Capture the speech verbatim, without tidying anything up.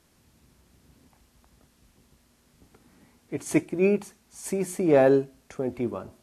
It secretes C C L twenty-one.